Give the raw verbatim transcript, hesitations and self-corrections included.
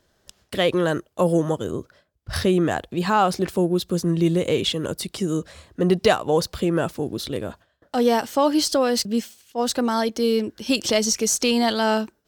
Grækenland og Romerriget primært. Vi har også lidt fokus på sådan lille Asien og Tyrkiet, men det er der, vores primære fokus ligger. Og ja, forhistorisk, vi forsker meget i det helt klassiske stenalder,